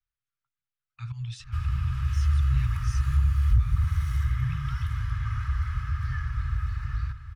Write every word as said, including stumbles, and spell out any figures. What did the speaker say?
Avant de servir, assaisonner avec sel, poivre, huile d'olive.